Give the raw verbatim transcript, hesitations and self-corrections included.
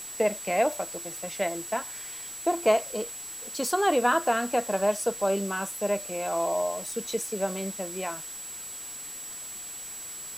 Perché ho fatto questa scelta? Perché e ci sono arrivata anche attraverso poi il master che ho successivamente avviato.